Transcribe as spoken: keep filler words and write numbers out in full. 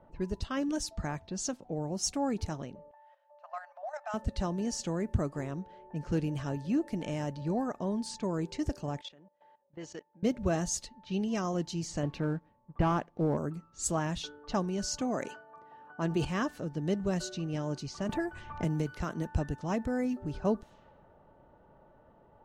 through the timeless practice of oral storytelling. To learn more about the Tell Me a Story program, including how you can add your own story to the collection, visit midwest genealogy center dot org slash tell me a story. On behalf of the Midwest Genealogy Center and Mid-Continent Public Library, we hope